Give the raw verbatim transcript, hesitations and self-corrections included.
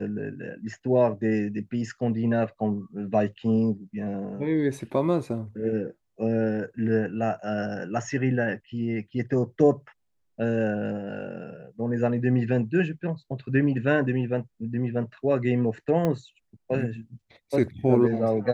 l'histoire des, des pays scandinaves comme le Viking ou bien Oui, oui, c'est pas mal ça. euh, euh, le- la, euh, la série là, qui, est- qui était au top euh, dans les années deux mille vingt-deux, je pense, entre deux mille vingt et deux mille vingt, deux mille vingt-trois, Game of Thrones. Je sais pas, Mm. je sais pas C'est si tu trop avais long. Ça.